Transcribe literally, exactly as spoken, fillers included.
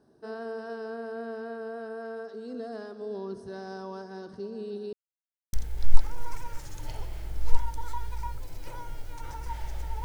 إلى موسى وأخيه